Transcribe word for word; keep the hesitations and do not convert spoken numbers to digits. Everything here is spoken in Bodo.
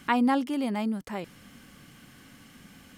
आइनाल गेलेनाय नुथाय.